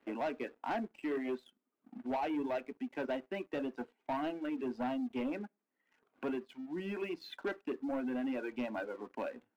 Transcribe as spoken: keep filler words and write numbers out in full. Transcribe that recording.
you like it. I'm curious why you like it, because I think that it's a finely designed game, but it's really scripted more than any other game I've ever played.